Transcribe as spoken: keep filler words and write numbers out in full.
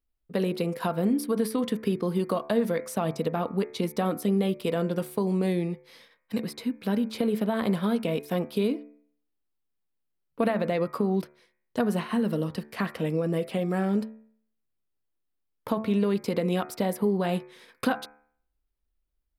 believed in covens were the sort of people who got overexcited about witches dancing naked under the full moon, and it was too bloody chilly for that in Highgate, thank you. Whatever they were called, there was a hell of a lot of cackling when they came round. Poppy loitered in the upstairs hallway, clutched